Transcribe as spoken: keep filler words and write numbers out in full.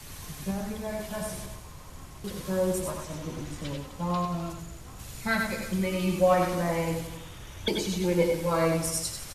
Very, very pleasant. It goes like something into a bar. Perfect for me, wide leg, pitches you in at the waist.